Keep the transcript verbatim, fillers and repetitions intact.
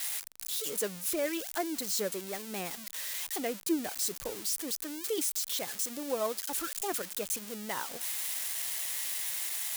He is a very undeserving young man, and I do not suppose there's the least chance in the world of her ever getting him now."